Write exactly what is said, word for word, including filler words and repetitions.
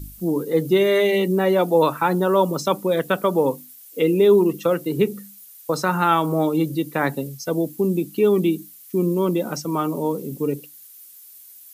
e jeenayaɓo haa ñalawma sappo e tatoɓo e lewru colte hikka ko sahaa mo yejjittaake sabu pundi kewndi cunnondi asaman o e gureke